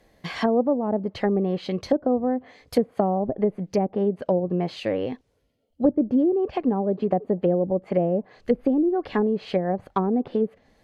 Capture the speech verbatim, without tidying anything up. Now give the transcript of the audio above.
A hell of a lot of determination took over to solve this decades-old mystery. With the D N A technology that's available today, the San Diego County sheriffs on the case